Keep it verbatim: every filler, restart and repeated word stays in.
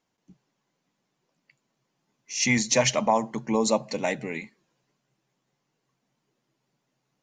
She's just about to close up the library.